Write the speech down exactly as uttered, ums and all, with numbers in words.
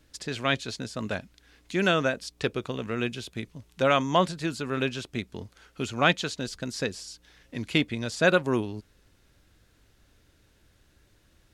his righteousness on that. Do you know that's typical of religious people? There are multitudes of religious people whose righteousness consists in keeping a set of rules